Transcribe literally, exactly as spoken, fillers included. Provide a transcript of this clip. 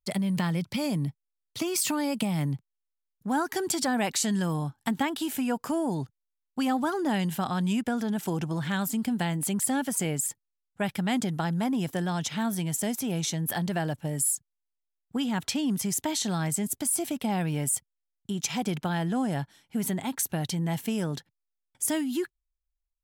an invalid PIN. Please try again. Welcome to Direction Law, and thank you for your call. We are well known for our new build and affordable housing conveyancing services, recommended by many of the large housing associations and developers. We have teams who specialise in specific areas, each headed by a lawyer who is an expert in their field. So you